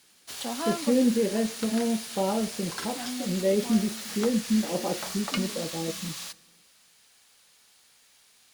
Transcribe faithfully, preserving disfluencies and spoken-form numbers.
Befüllen Sie Restaurants, Bars und Pubs, in welchen die Spielenden auch aktiv mitarbeiten?